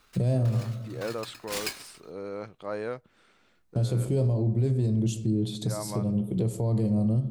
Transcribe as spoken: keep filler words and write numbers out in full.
Ja, ja. Die Elder Scrolls-Reihe. Äh, ich habe früher mal Oblivion gespielt. Das ja, ist ja dann der Vorgänger, ne?